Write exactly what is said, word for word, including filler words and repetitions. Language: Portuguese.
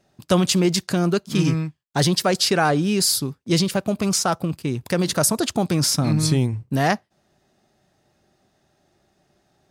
estamos te medicando aqui. Uhum. A gente vai tirar isso e a gente vai compensar com o quê? Porque a medicação tá te compensando. Uhum. Sim. Né?